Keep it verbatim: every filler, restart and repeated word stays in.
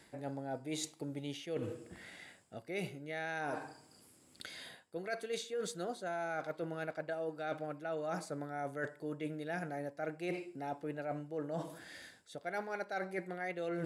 nga mga best combination. Okay, nya congratulations no sa katong mga nakadaog gapong adlaw sa mga vert coding nila na na target na apoy na rumble no. So kanang mga na target mga idol